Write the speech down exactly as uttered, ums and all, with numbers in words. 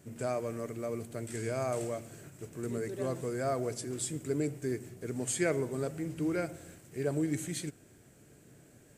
No arreglaba los tanques de agua, los problemas de cloaco de agua, simplemente hermosearlo con la pintura era muy difícil.